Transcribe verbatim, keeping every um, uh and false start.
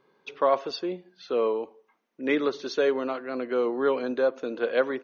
prophecy. So needless to say, we're not going to go real in depth into everything.